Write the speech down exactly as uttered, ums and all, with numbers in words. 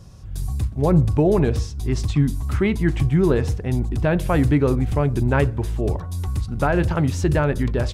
One bonus is to create your to-do list and identify your big ugly frog the night before. So by the time you sit down at your desk,